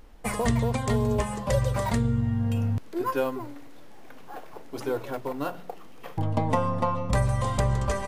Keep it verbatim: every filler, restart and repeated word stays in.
And, um, was there a cap on that?